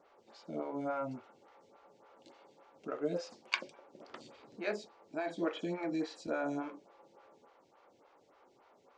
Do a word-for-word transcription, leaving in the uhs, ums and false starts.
So um, progress. Yes, thanks for watching this um,